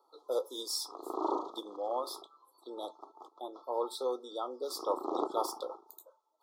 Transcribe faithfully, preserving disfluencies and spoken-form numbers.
uh, is the most inactive and also the youngest of the cluster.